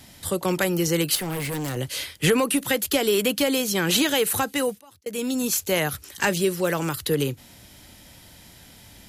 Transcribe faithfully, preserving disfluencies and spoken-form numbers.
campagne des élections régionales. Je m'occuperai de Calais et des Calaisiens. J'irai frapper aux portes des ministères, aviez-vous alors martelé.